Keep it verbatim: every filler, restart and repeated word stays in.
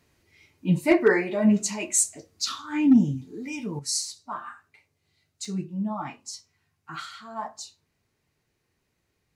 In February, it only takes a tiny little spark to ignite a heart